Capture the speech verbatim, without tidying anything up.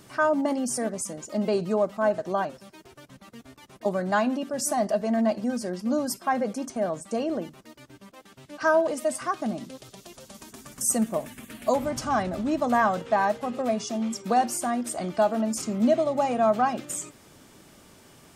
How many services invade your private life? Over ninety percent of internet users lose private details daily. How is this happening? Simple. Over time, we've allowed bad corporations, websites, and governments to nibble away at our rights.